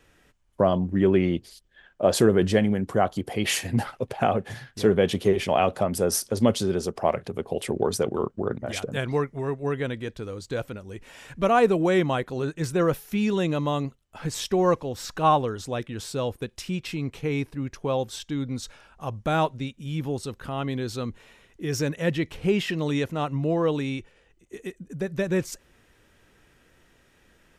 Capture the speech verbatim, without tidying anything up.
from really uh, sort of a genuine preoccupation about yeah. sort of educational outcomes as as much as it is a product of the culture wars that we're we're enmeshed yeah, in. And we're we're we're going to get to those definitely. But either way, Michael, is, is there a feeling among historical scholars like yourself that teaching K through twelve students about the evils of communism is an educationally, if not morally, that that it's